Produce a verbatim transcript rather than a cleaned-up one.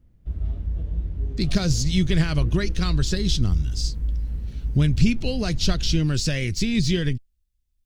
Because you can have a great conversation on this. When people like Chuck Schumer say it's easier to